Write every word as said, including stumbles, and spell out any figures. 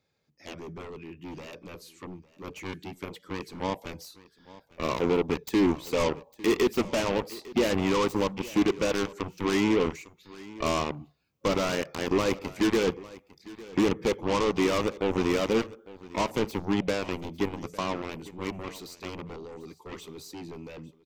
have the ability to do that. And that's from let your defense create some offense uh, a little bit too. So it, it's a balance. Yeah, and you'd always love to shoot it better from three, or um, but I, I like if you're gonna you're gonna pick one or the other over the other. Offensive rebounding and getting to the foul line is way more sustainable over the course of a season than